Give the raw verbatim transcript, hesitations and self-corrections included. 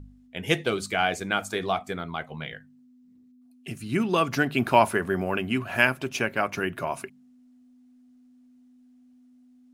and hit those guys and not stay locked in on Michael Mayer. If you love drinking coffee every morning, you have to check out Trade Coffee.